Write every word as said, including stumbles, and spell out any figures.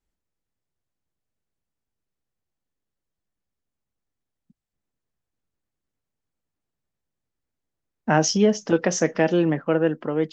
Así es, toca sacarle el mejor del provecho.